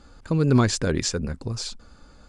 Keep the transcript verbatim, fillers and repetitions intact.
Come into my study, said Nicholas.